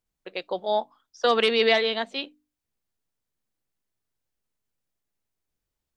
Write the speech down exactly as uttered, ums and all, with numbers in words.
Porque ¿cómo sobrevive alguien así?